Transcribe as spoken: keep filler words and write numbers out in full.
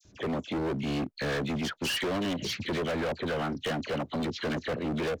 che motivo di, eh, di discussione, e si chiudeva gli occhi davanti anche a una condizione terribile